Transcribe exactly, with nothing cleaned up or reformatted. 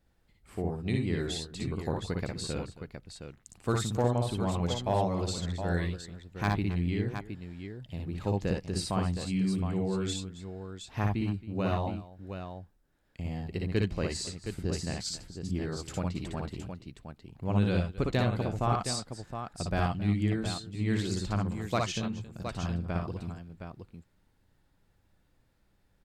for New Year's to record a quick episode. Quick episode. First and foremost, we want to wish all our listeners a very happy New Year. Happy New Year, and we hope that this finds you and yours happy, well, well, and in a good place for this next year of twenty twenty. I wanted to put down a couple thoughts about New Year's. New Year's is a time of reflection, a time about looking.